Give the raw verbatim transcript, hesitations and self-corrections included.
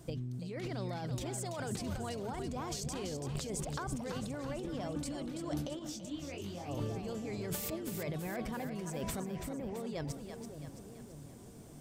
You're gonna love Kissin' one oh two point one dash two. Just upgrade your radio to a new H D radio. You'll hear your favorite Americana music from Linda Williams,